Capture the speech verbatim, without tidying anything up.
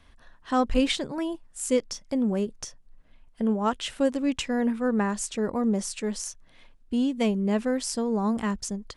How patiently sit and wait, and watch for the return of her master or mistress, be they never so long absent.